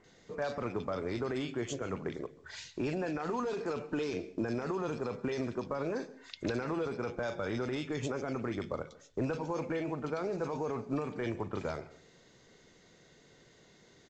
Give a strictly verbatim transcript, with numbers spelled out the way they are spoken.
Paper இருக்கு பாருங்க, இதோட ஈக்குவேஷன் கண்டுபிடிக்கணும். இந்த நடுவுல இருக்கிற பிளேன், இந்த நடுவுல இருக்கிற பிளேன் இருக்கு பாருங்க, இந்த நடுவுல இருக்கிற பேப்பர், இதோட ஈக்குவேஷனை கண்டுபிடிக்க போறேன். இந்த பக்கம் ஒரு பிளேன் கொடுத்துருக்காங்க, இந்த பக்கம் ஒரு இன்னொரு பிளேன் கொடுத்துருக்காங்க.